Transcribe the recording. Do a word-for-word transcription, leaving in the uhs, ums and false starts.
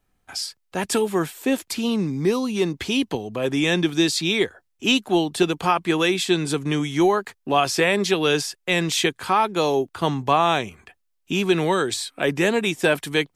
That's over fifteen million people by the end of this year, equal to the populations of New York, Los Angeles, and Chicago combined. Even worse, identity theft victims